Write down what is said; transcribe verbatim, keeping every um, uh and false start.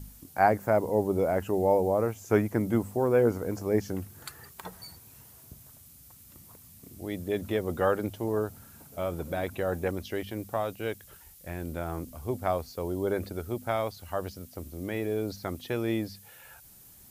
ag fab over the actual wall of water. So you can do four layers of insulation. We did give a garden tour of the backyard demonstration project and um, a hoop house. So we went into the hoop house, harvested some tomatoes, some chilies,